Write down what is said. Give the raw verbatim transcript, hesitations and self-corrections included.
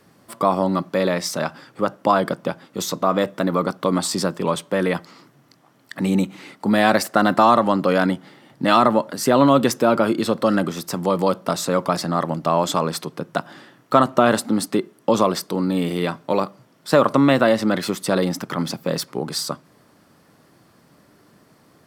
Hongan peleissä ja hyvät paikat ja jos sataa vettä, niin voi katsoa myös sisätiloissa peliä. Niin, niin kun me järjestetään näitä arvontoja, niin ne arvo, siellä on oikeasti aika iso todennäköisyys, että se voi voittaa, jos sä jokaisen arvontaan osallistut, että kannattaa ehdottomasti osallistua niihin ja olla, seurata meitä esimerkiksi just siellä Instagramissa ja Facebookissa.